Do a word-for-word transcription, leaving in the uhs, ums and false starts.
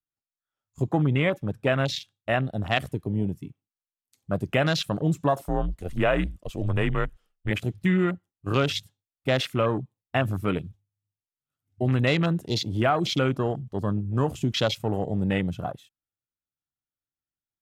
Gecombineerd met kennis en een hechte community. Met de kennis van ons platform krijg jij als ondernemer meer structuur, rust, cashflow en vervulling. Ondernemend is jouw sleutel tot een nog succesvollere ondernemersreis.